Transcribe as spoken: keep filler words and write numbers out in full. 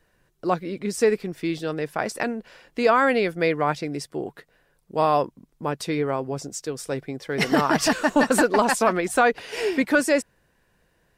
Like, you could see the confusion on their face. And the irony of me writing this book while my two-year-old wasn't still sleeping through the night wasn't lost on me. So because there's